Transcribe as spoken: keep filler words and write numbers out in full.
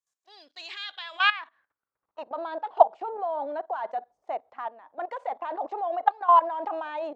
อืมตีห้าแปลว่าอีกประมาณตั้งหกชั่วโมงนะกว่าจะเสร็จทันอ่ะมันก็เสร็จทันหกชั่วโมงไม่ต้องนอนนอนทำไม